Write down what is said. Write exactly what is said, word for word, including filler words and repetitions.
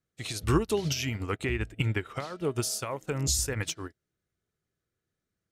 to his brutal gym located in the heart of the Southern Cemetery.